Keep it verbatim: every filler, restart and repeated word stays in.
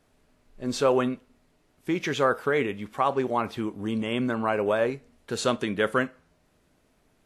And so when features are created, you probably want to rename them right away to something different.